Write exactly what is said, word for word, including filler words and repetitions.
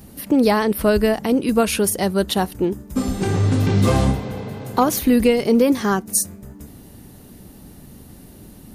Jahr in Folge einen Überschuss erwirtschaften. Ausflüge in den Harz.